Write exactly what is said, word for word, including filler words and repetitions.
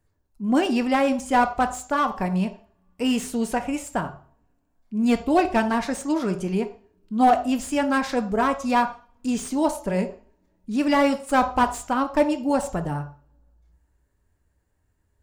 Мы являемся подставками Иисуса Христа. Не только наши служители, но и все наши братья и сестры являются подставками Господа.